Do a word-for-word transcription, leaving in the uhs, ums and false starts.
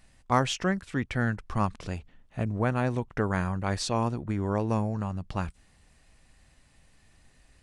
Our strength returned promptly, and when I looked around I saw that we were alone on the platform.